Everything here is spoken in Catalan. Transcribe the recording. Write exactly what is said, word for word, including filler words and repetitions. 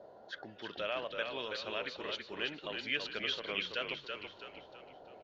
Es comportarà la pèrdua del salari corresponent als dies que no s'ha realitzat el